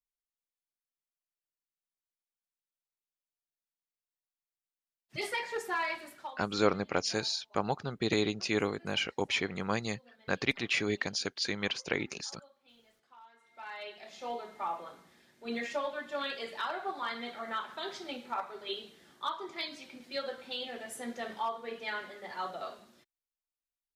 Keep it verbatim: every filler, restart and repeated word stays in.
Обзорный процесс помог нам переориентировать наше общее внимание на три ключевые концепции миростроительства. When your shoulder joint is out of alignment or not functioning properly, oftentimes you can feel the pain or the symptom all the way down in the elbow.